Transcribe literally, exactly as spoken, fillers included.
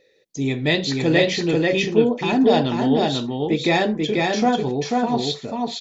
The immense the collection, immense of collection people, of people and animals, and animals began, began to travel, to travel faster. faster.